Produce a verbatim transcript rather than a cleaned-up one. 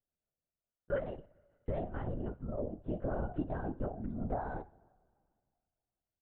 这里最爱两楼几个比较有名的